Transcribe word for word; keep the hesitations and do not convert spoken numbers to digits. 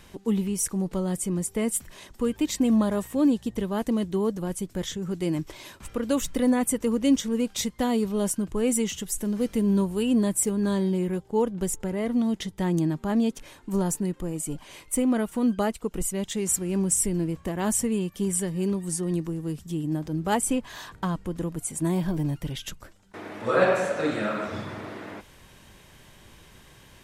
У Львівському палаці мистецтв поетичний марафон, який триватиме до двадцять першої години. Впродовж тринадцяти годин чоловік читає власну поезію, щоб встановити новий національний рекорд безперервного читання на пам'ять власної поезії. Цей марафон батько присвячує своєму синові Тарасові, який загинув в зоні бойових дій на Донбасі, а подробиці знає Галина Терещук. Поет стояв,